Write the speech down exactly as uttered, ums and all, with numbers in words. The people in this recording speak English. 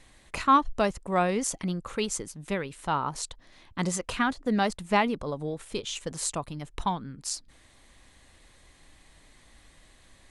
Carp both grows and increases very fast, and is accounted the most valuable of all fish for the stocking of ponds.